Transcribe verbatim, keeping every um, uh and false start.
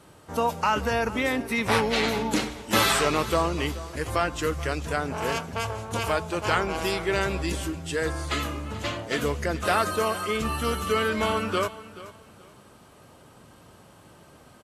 Al derby in tv. Io sono Tony e faccio il cantante, ho fatto tanti grandi successi ed ho cantato in tutto il mondo.